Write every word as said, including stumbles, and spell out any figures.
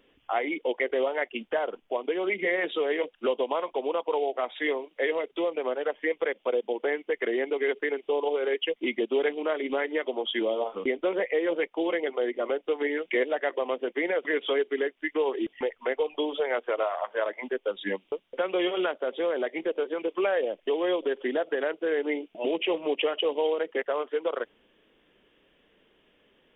ahí o que te van a quitar. Cuando yo dije eso, ellos lo tomaron como una provocación. Ellos actúan de manera siempre prepotente, creyendo que ellos tienen todos los derechos y que tú eres una alimaña como ciudadano. Y entonces ellos descubren el medicamento mío, que es la carbamazepina, que soy epiléptico, y me, me conducen hacia la, hacia la quinta estación. Estando yo en la estación, en la quinta estación de Playa, yo veo desfilar delante de mí muchos muchachos jóvenes que estaban siendo arrestados.